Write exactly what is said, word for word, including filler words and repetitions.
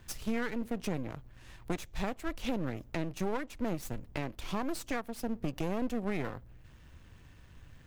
here in Virginia, which Patrick Henry and George Mason and Thomas Jefferson began to rear,